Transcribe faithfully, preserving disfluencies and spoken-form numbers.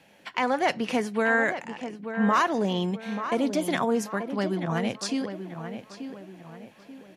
I love that because we're, that because we're modeling, we're modeling that it doesn't always work the way we want it to.